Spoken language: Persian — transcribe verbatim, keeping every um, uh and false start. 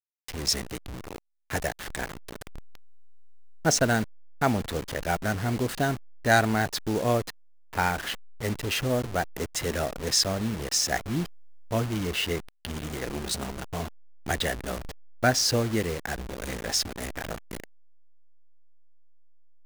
زندگی رو هدف قرار دادم. مثلا همونطور که قبلا هم گفتم در مطبوعات پخش، انتشار و اطلاع رسانی صحیح پایه شکل‌گیری روزنامه‌ها، مجلات و سایر انواع رسانه قرار گرفت.